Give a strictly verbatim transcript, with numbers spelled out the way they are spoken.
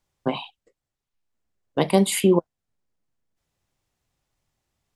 واحد. ما كانش فيه